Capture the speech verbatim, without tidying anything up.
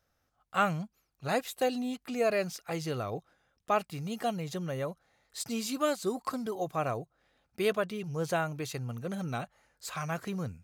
आं लाइफस्टाइलनि क्लियारेन्स आइजोलाव पार्टिनि गाननाय-जोमनायाव स्निजिबा जौखोन्दो अफाराव बेबादि मोजां बेसेन मोनगोन होन्ना सानाखैमोन!